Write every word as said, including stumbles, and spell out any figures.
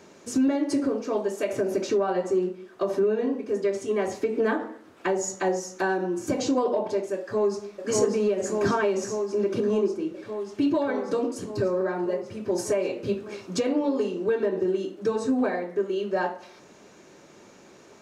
It's meant to control the sex and sexuality of women because they're seen as fitna, as, as um, sexual objects that cause disobedience and chaos in the community. People are, don't tiptoe around that, people say it. People, genuinely, women believe, those who wear it believe that